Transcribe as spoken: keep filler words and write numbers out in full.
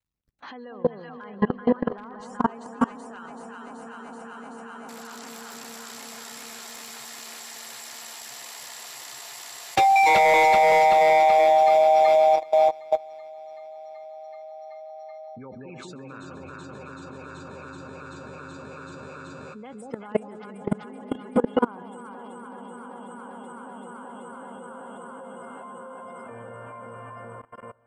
Hello, I know what large size Your pizza man. Let's divide it into equal parts.